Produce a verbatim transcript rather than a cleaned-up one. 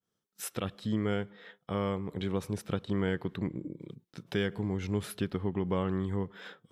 ztratíme a když vlastně ztratíme jako tu, ty jako možnosti toho globálního